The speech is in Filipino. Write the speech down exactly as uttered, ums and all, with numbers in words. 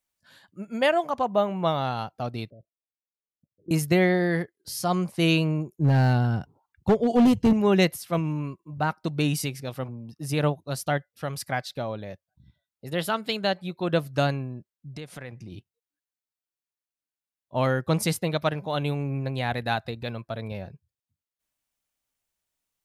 Meron ka pa bang mga tao dito? Is there something na kung uulitin mo ulit from back to basics ka, from zero, uh, start from scratch ka ulit, is there something that you could have done differently? Or consistent ka pa rin kung ano yung nangyari dati, ganun pa rin ngayon?